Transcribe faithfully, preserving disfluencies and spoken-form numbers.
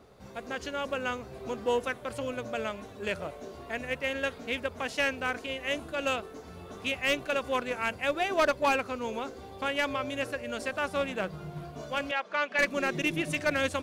Het nationaal belang moet boven het persoonlijk belang liggen. En uiteindelijk heeft de patiënt daar geen enkele, geen enkele voordeel aan. En wij worden kwalijk genomen van ja, maar minister Innocent, sorry dat. Want je hebt kanker, ik moet naar drie, vier ziekenhuizen.